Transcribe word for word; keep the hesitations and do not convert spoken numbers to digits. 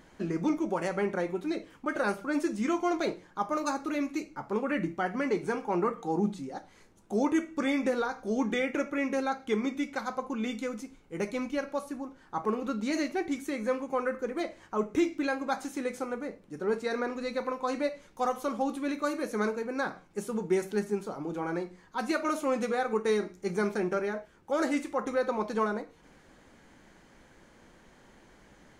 level को बढ़ाया try करछन but transparency zero कोन पई आपन हाथ रो एमती आपन गोटे डिपार्टमेंट एग्जाम कंडक्ट करूची या कोठी प्रिंट है को डेट रे प्रिंट है केमिति कहा पाकु लीक होउची एटा केमती यार पॉसिबल आपन को तो दिया जाय ना ठीक से एग्जाम को कंडक्ट करिवे आ ठीक पिला को बाछि सिलेक्शन नेबे जेतबे चेयरमैन को जे कि आपन कहिबे करप्शन होउच बेली कहिबे से मान कहिबे ना ए सब बेसलेस जिंस हमु जणा नै आज आपन सुनि देबे यार गोटे एग्जाम सेंटर यार कोन हेची पर्टिकुलर तो मते जणा नै